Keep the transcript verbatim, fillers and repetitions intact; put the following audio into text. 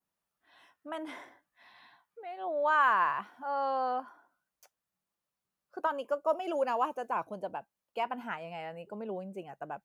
มัน ไม่รู้อะ เออ คือตอนนี้ก็ ก็ไม่รู้นะว่า จะ จากคุณจะแบบแก้ปัญหายังไง อันนี้ก็ไม่รู้จริง ๆ อะ แต่แบบ